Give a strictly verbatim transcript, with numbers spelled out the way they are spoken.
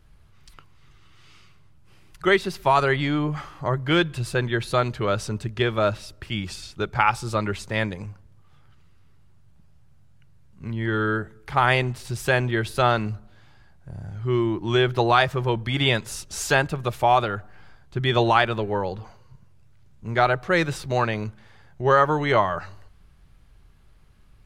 Gracious Father, you are good to send your Son to us and to give us peace that passes understanding. You're kind to send your Son, uh, who lived a life of obedience, sent of the Father, to be the light of the world. And God, I pray this morning, wherever we are,